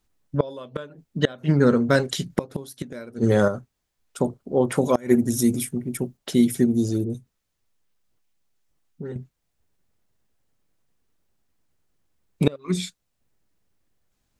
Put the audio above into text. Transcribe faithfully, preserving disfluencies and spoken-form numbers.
Vallahi ben ya bilmiyorum, ben Kick Buttowski derdim ya. Çok o çok ayrı bir diziydi çünkü çok keyifli bir diziydi. Hı. Ne olmuş?